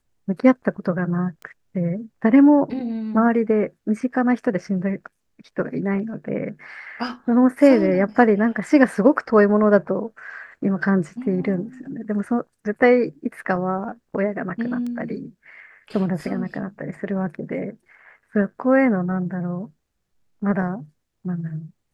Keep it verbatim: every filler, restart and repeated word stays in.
向き合ったことがなくて、誰もうん。周りで身近な人で死んだ人がいないので、あ、そのせいで、そうなやっぱりなんんですね。か死がすごく遠いものだと今感じうているんですよん。ね。でもそ、絶対いつかは親が亡うくなったん。り、友達が亡くなっそうそう。たりするわけで、そこへのなんだろう、まだ、なんだろう。